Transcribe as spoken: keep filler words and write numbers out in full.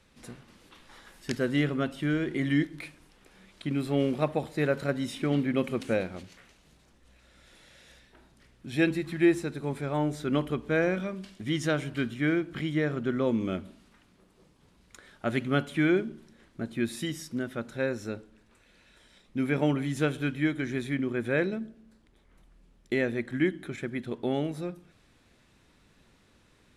c'est-à-dire Matthieu et Luc, qui nous ont rapporté la tradition du Notre Père. J'ai intitulé cette conférence « Notre Père, visage de Dieu, prière de l'homme ». Avec Matthieu, Matthieu six, neuf à treize, nous verrons le visage de Dieu que Jésus nous révèle. Et avec Luc, au chapitre onze,